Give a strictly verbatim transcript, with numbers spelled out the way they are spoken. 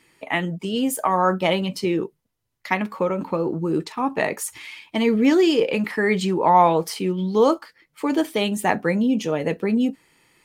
And these are getting into kind of quote unquote woo topics. And I really encourage you all to look for the things that bring you joy, that bring you